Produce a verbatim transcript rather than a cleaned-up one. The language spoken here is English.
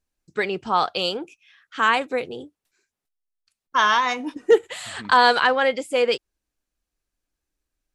Brittany Paul Incorporated. Hi, Brittany. Hi. um, I wanted to say that